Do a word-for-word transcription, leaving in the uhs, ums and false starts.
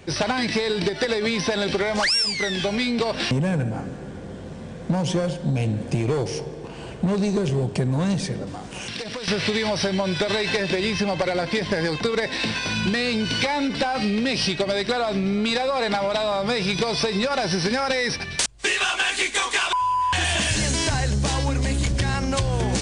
San Ángel de Televisa en el programa Siempre en Domingo. Mira, hermano, no seas mentiroso, no digas lo que no es, hermano. Después estuvimos en Monterrey, que es bellísimo para las fiestas de octubre. Me encanta México, me declaro admirador, enamorado de México. Señoras y señores, ¡viva México, cabrón!